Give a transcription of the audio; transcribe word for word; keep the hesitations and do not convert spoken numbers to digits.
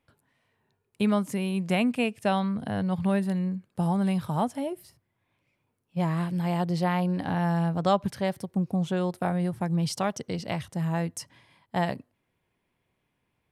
Iemand die, denk ik, dan uh, nog nooit een behandeling gehad heeft? Ja, nou ja, er zijn uh, wat dat betreft op een consult waar we heel vaak mee starten, is echt de huid. Uh,